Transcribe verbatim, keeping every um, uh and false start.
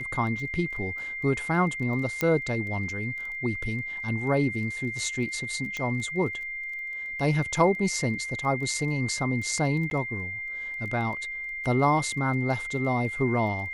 of kindly people who had found me on the third day wandering, weeping and raving through the streets of St John's Wood. They have told me since that I was singing some insane doggerel about the last man left alive, hurrah,